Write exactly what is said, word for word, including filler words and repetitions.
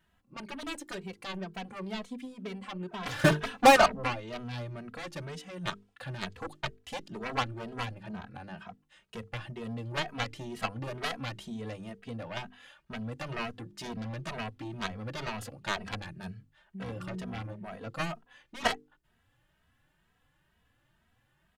มันก็ไม่น่าจะเกิดเหตุการณ์แบบวันรวมญาติที่พี่เบนทำหรือเปล่า ไม่หรอกบ่อยยังไงมันก็จะไม่ใช่หลักขนาดทุกอาทิตย์หรือว่าวันเว้นวันขนาดนั้นนะครับเก็บปะเดือนหนึ่งแวะมาทีสองเดือนแวะมาทีอะไรเงี้ยเพียงแต่ว่ามันไม่ต้องรอตรุษจีนมันไม่ต้องรอปีใหม่มันไม่ต้องรอสงกรานต์ขนาดนั้นเออเขาจะมาบ่อยๆแล้วก็นี่แหละ